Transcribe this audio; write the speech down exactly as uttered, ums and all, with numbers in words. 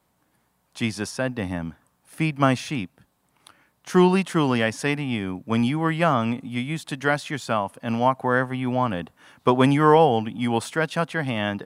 Jesus said to him, "Feed my sheep. Truly, truly, I say to you, when you were young, you used to dress yourself and walk wherever you wanted. But when you are old, you will stretch out your hand,